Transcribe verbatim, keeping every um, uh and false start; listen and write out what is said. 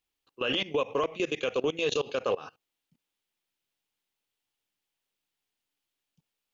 La llengua pròpia de Catalunya és el català.